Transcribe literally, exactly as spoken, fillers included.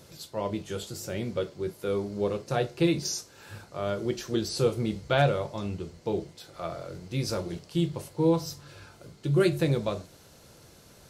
it's probably just the same, but with a watertight case, uh, which will serve me better on the boat. Uh, these I will keep, of course. The great thing about